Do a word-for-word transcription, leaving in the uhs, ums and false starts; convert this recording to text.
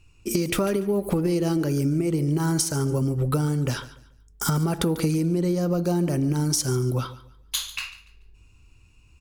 etwalibwa okubeera nga y'emmere ennansangwa mu Buganda. Amatooke y'emmere y'Abaganda nnansangwa.